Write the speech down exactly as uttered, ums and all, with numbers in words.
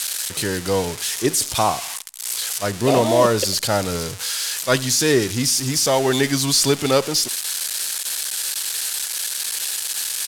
Karat Gold. It's pop. Like Bruno oh. Mars is kind of, like you said, he he saw where niggas was slipping up and. Sl-